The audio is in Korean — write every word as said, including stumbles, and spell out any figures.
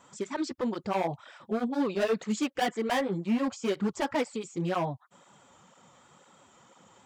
시 삼십 분부터 오후 열두 시까지만 뉴욕시에 도착할 수 있으며